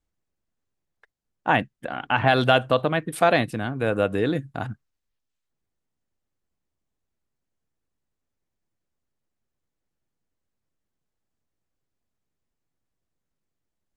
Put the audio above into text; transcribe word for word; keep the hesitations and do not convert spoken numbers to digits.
Ah, ent- a realidade é totalmente diferente, né? Da, da dele. Ah,